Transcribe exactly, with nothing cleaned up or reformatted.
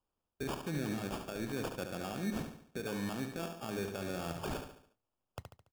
Es común als Países catalanes, pero manca a les Balears.